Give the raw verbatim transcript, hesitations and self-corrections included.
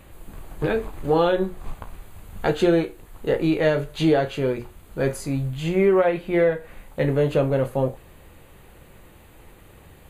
One, actually, yeah, E, F, G actually. Let's see, G right here, and eventually I'm gonna form.